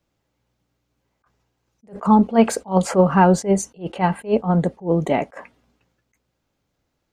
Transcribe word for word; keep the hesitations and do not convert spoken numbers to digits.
The complex also houses a cafe on the pool deck.